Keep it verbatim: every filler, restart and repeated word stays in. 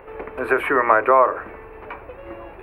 as if she were my daughter.